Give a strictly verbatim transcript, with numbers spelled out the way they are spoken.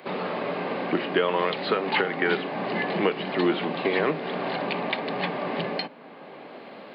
Push down on it some, try to get as much through as we can.